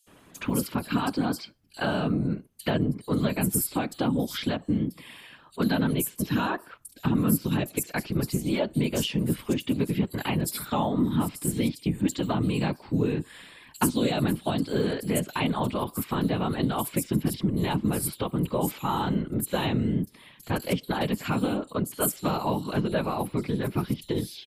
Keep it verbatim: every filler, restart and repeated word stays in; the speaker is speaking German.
todesverkatert, ähm, dann unser ganzes Zeug da hochschleppen und dann am nächsten Tag haben wir uns so halbwegs akklimatisiert, mega schön gefrühstückt, wir hatten eine traumhafte Sicht, die Hütte war mega cool. Ach so, ja, mein Freund, äh, der ist ein Auto auch gefahren, der war am Ende auch fix und fertig mit den Nerven, weil so Stop-and-Go-Fahren mit seinem, der hat echt eine alte Karre und das war auch, also der war auch wirklich einfach richtig